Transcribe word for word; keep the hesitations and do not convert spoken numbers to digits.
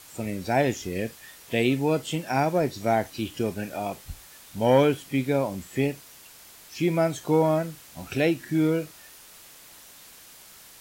van een Seilschiff, der wordt zijn arbeidswerktuig dubbeln ab. Mahlspiegel und Fett, Schiemannskorn und Kleikühl,